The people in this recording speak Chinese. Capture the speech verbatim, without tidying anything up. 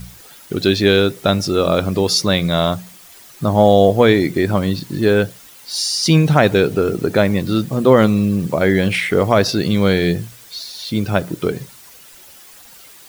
有这些单词啊，很多 slang 啊，然后会给他们一些心态的的的概念，就是很多人把语言学坏是因为心态不对。